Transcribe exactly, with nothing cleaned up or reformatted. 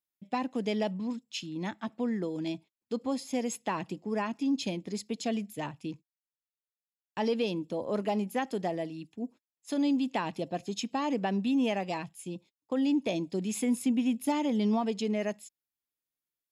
nel Parco della Burcina a Pollone, dopo essere stati curati in centri specializzati. All'evento, organizzato dalla LIPU, sono invitati a partecipare bambini e ragazzi con l'intento di sensibilizzare le nuove generazioni